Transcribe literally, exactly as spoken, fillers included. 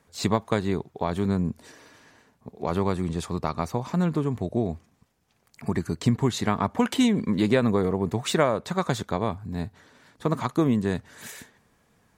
집 앞까지 와주는 와줘가지고 이제 저도 나가서 하늘도 좀 보고 우리 그 김폴 씨랑 아 폴킴 얘기하는 거예요. 여러분도 혹시나 착각하실까봐. 네, 저는 가끔 이제